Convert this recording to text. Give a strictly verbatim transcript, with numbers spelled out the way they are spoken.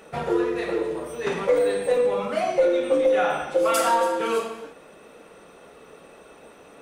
Todo el tempo, tu devi portare il tempo a meglio di tutti gli altri. One, two,